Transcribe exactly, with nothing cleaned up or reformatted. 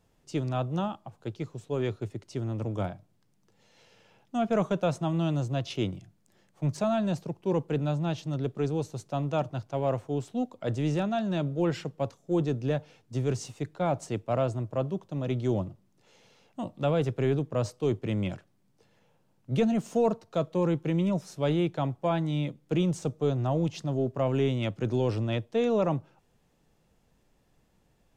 эффективна одна, а в каких условиях эффективна другая? Ну, во-первых, это основное назначение. Функциональная структура предназначена для производства стандартных товаров и услуг, а дивизиональная больше подходит для диверсификации по разным продуктам и регионам. Ну, давайте приведу простой пример. Генри Форд, который применил в своей компании принципы научного управления, предложенные Тейлором,